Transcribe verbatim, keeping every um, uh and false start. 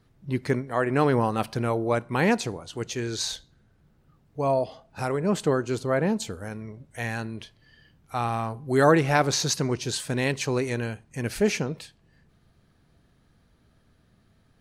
you can already know me well enough to know what my answer was, which is, well, how do we know storage is the right answer? And and uh, we already have a system which is financially ine- inefficient.